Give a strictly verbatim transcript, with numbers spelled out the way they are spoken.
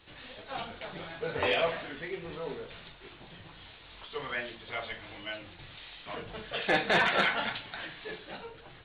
Ja, du fikk ikke noe det. Stå med vennlig til seg, så jeg kan komme med.